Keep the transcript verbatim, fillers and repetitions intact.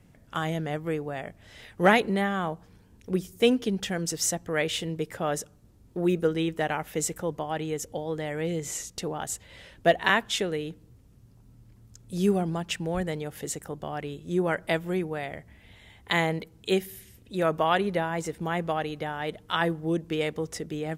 I am everywhere. Right now, we think in terms of separation because we believe that our physical body is all there is to us. But actually, you are much more than your physical body. You are everywhere. And if your body dies, if my body died, I would be able to be everywhere.